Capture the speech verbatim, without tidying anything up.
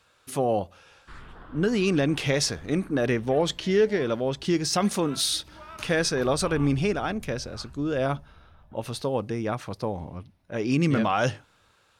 får ned i en eller anden kasse. Enten er det vores kirke, eller vores kirkesamfundskasse, eller også er det min helt egen kasse. Altså Gud er og forstår det, jeg forstår, og er enig med ja. mig.